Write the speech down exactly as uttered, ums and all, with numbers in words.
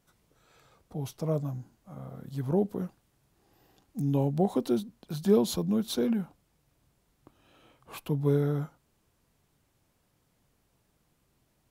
по странам э, Европы. Но Бог это сделал с одной целью, чтобы